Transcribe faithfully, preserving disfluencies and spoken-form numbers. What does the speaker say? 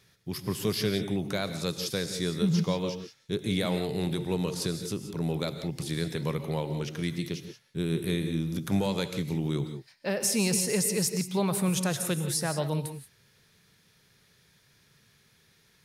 os professores serem colocados à distância das escolas, e há um, um diploma recente promulgado pelo Presidente, embora com algumas críticas, de que modo é que evoluiu? Uh, sim, esse, esse, esse diploma foi um dos tais que foi negociado ao longo de